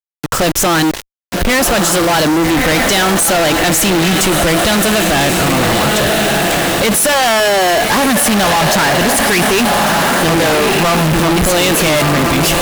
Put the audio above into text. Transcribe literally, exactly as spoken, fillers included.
clips on. Paris watches a lot of movie breakdowns, so like I've seen YouTube breakdowns of it, but I don't want to watch it. It's uh, I haven't seen it in a long time, but it's creepy. No, well, it's like a kid movie.